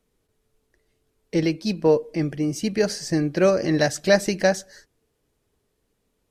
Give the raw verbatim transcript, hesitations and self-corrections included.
El equipo en principio se centró en las clásicas